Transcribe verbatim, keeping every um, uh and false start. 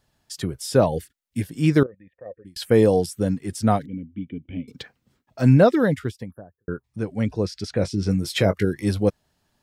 to itself. If either of these properties fails, then it's not going to be good paint. Another interesting factor that Winkless discusses in this chapter is what